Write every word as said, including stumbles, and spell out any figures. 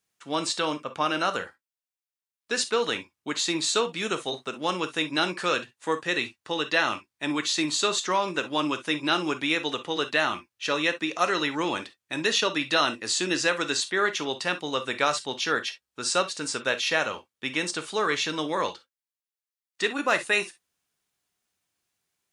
one stone upon another. This building, which seems so beautiful that one would think none could, for pity, pull it down, and which seems so strong that one would think none would be able to pull it down, shall yet be utterly ruined, and this shall be done as soon as ever the spiritual temple of the Gospel Church, the substance of that shadow, begins to flourish in the world. Did we by faith